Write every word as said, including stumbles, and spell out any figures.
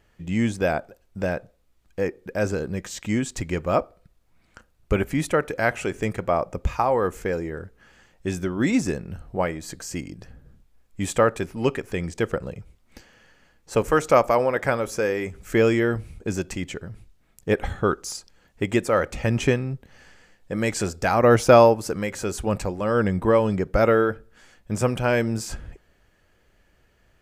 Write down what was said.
use that that as an excuse to give up. But if you start to actually think about the power of failure is the reason why you succeed, you start to look at things differently. So first off, I want to kind of say failure is a teacher. It hurts. It gets our attention. It makes us doubt ourselves. It makes us want to learn and grow and get better. And sometimes